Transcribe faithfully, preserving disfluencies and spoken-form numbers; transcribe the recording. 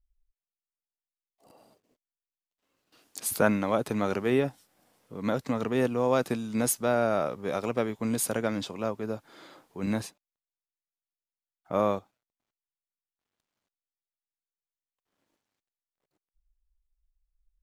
استنى، وقت المغربية. وقت المغربية اللي هو وقت الناس بقى ب- أغلبها بيكون لسه راجع من شغلها وكده. والناس. اه.